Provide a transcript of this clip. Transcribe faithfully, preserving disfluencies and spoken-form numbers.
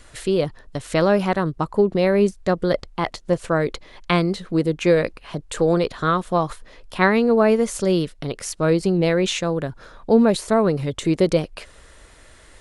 fear, the fellow had unbuckled Mary's doublet at the throat, and, with a jerk, had torn it half off, carrying away the sleeve and exposing Mary's shoulder, almost throwing her to the deck.